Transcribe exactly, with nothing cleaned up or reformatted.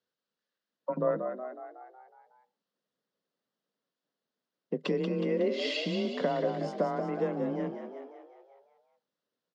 Não dói, dói, dói, dói, dói, dói. Eu queria em Erechim, cara, visitar uma amiga minha.